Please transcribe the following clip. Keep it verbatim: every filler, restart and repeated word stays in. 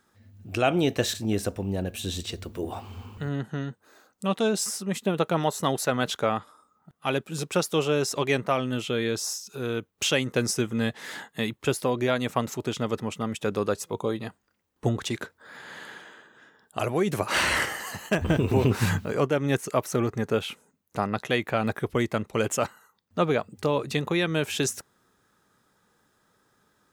Dla mnie też niezapomniane przeżycie to było. Mm-hmm. No to jest, myślę, taka mocna ósemeczka, ale przez to, że jest orientalny, że jest y, przeintensywny y, i przez to ogranie fan footage nawet można, myślę, dodać spokojnie. Punkcik. Albo i dwa. Bo ode mnie absolutnie też ta naklejka Necropolitan poleca. Dobra, to dziękujemy wszystkim.